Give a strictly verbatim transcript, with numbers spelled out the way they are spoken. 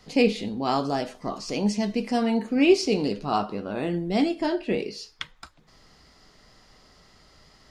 Plantation wildlife crossings have become increasingly popular in many countries.